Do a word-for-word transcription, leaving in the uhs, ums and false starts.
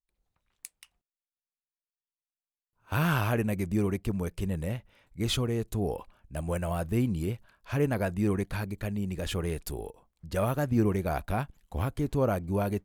Haha harĩ na gĩthiũrũrĩ kĩmwe kĩnene gĩcoretwo, na mwena wa thĩiniĩ harĩ na gathiũrũrĩ kangĩ kanini gacoretwo. Nja wa gathiũrũrĩ gaka kũhakĩtwo rangi wa